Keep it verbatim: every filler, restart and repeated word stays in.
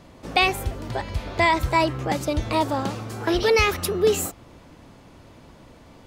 Best b birthday present ever. I'm gonna have to whisk.